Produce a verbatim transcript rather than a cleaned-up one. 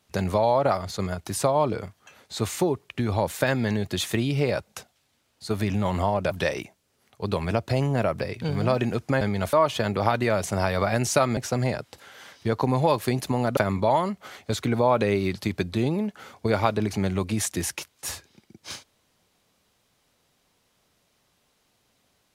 en vara som är till salu. Så fort du har fem minuters frihet så vill någon ha det av dig. Och de vill ha pengar av dig. De vill ha din uppmärksamhet. Mina år sedan, då hade jag en sån här, jag var ensam verksamhet. Jag kommer ihåg för inte många fem barn. Jag skulle vara där i typ ett dygn. Och jag hade liksom en logistiskt